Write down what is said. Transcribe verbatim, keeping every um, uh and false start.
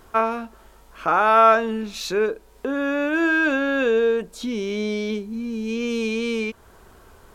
寒食祭。